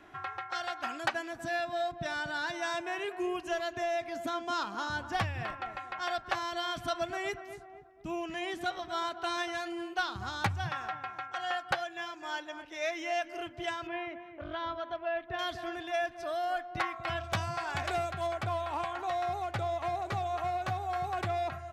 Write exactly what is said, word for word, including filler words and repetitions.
अरे धन धन से वो प्यारा या मेरी गुजर देख समाज अरे प्यारा सब नहीं तू नहीं सब बात अंदाज अरे कोना मालूम के एक रुपया में रावत बेटा सुन ले छोटी कटा